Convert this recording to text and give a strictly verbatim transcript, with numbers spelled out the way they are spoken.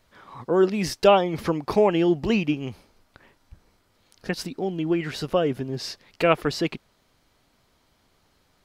Or at least dying from corneal bleeding. That's the only way to survive in this godforsaken...